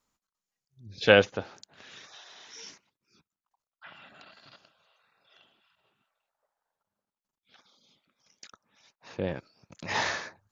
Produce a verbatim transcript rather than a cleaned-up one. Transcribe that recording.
Certo. Sì.